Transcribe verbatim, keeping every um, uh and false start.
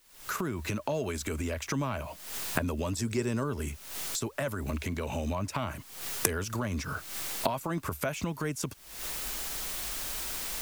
Crew can always go the extra mile, and the ones who get in early so everyone can go home on time. There's Grainger, offering professional-grade supply.